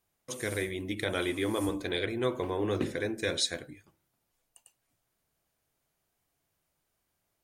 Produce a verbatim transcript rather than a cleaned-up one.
que reivindican al idioma montenegrino como uno diferente al serbio.